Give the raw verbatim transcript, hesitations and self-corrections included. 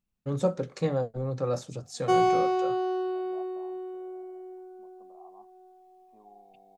Non so perché mi è venuta l'associazione Giorgia. No, no, no, ma, ma anche molto brava. Più